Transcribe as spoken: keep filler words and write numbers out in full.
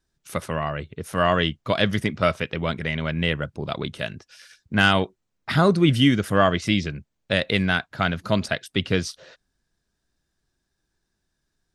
for Ferrari. If Ferrari got everything perfect, they weren't getting anywhere near Red Bull that weekend. Now, how do we view the Ferrari season uh, in that kind of context? Because